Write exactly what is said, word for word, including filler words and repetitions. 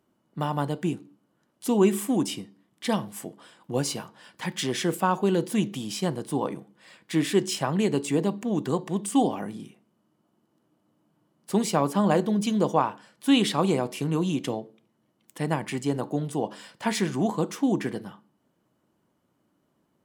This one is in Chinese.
妈妈的病，作为父亲、丈夫，我想他只是发挥了最底线的作用，只是强烈的觉得不得不做而已。从小仓来东京的话，最少也要停留一周，在那之间的工作，他是如何处置的呢？